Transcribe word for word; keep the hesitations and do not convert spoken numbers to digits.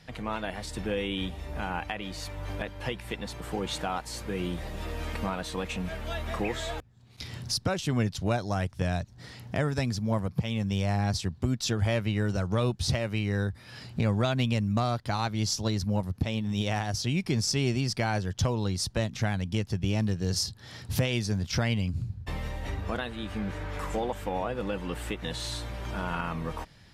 Commando has to be uh, at his at peak fitness before he starts the Commando selection course. Especially when it's wet like that. Everything's more of a pain in the ass. Your boots are heavier, the rope's heavier. You know, running in muck obviously is more of a pain in the ass. So you can see these guys are totally spent trying to get to the end of this phase in the training. I don't think you can qualify the level of fitness um, required.